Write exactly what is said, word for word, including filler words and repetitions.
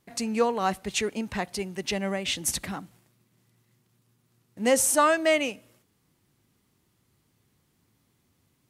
impacting your life, but you're impacting the generations to come. And there's so many